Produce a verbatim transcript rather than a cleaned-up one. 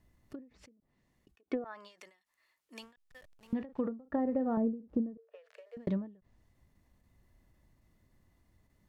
ഇപ്പോൾ ഒരു cinema ticket വാങ്ങിയതിന് നിങ്ങൾക്ക് നിങ്ങളുടെ കുടുംബക്കാരുടെ വായിലിരിക്കുന്നത് കേൾക്കേണ്ടി വരുമല്ലോ.